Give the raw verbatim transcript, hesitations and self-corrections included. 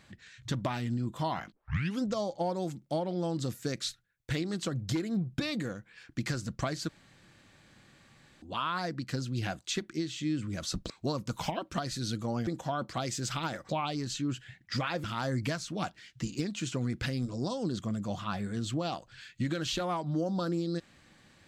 to buy a new car. Even though auto auto loans are fixed, payments are getting bigger because the price of Why? Because we have chip issues. We have supply. Well, if the car prices are going, car prices higher, supply issues drive higher. Guess what? The interest on repaying the loan is going to go higher as well. You're going to shell out more money in the